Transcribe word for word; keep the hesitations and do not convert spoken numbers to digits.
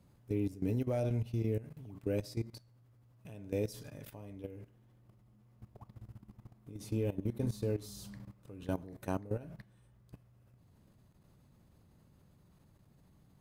There is the menu button here, you press it and the S Finder is here, and you can search, for example, camera.